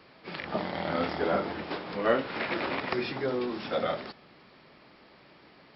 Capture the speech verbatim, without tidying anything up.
Let's get out of here. Where? We should go... Shut up.